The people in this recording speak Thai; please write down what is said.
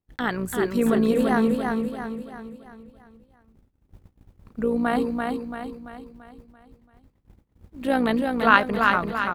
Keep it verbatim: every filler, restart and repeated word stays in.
อ่านหนังสือพิมพ์วันนี้หรือยังรู้ไหมเรื่องนั้นเรื่องกลายเป็นข่าว